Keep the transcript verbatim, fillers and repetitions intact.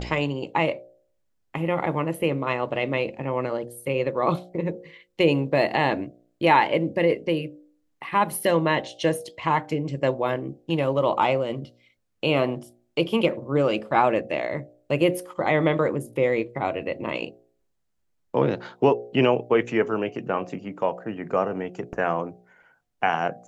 tiny. I, I don't, I want to say a mile, but I might, I don't want to like say the wrong thing, but, um, yeah. And, but it, they have so much just packed into the one, you know, little island, and it can get really crowded there. Like it's, I remember it was very crowded at night. Oh yeah. Well, you know, if you ever make it down to Kekauke, you got to make it down at